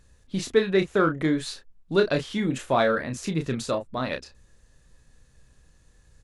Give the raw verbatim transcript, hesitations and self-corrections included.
He spitted a third goose, lit a huge fire, and seated himself by it.